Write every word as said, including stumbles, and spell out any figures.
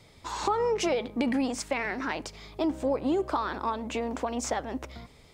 one hundred degrees Fahrenheit in Fort Yukon on June twenty-seventh.